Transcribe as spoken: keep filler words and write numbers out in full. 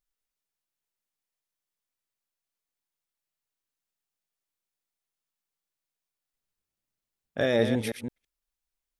É, a gente